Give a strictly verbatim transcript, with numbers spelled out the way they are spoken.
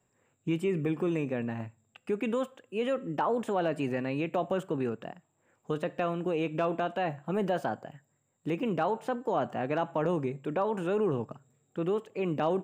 ये चीज़ बिल्कुल नहीं करना है, क्योंकि दोस्त ये जो डाउट्स वाला चीज़ है ना, ये टॉपर्स को भी होता है। हो सकता है उनको एक डाउट आता है, हमें दस आता है, लेकिन डाउट सबको आता है। अगर आप पढ़ोगे तो डाउट ज़रूर होगा। तो दोस्त इन डाउट